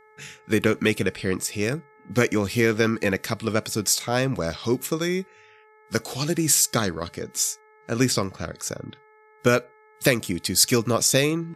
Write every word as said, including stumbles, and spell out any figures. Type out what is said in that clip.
They don't make an appearance here, but you'll hear them in a couple of episodes' time where hopefully the quality skyrockets, at least on Cleric's end. But thank you to Skilled Not Sane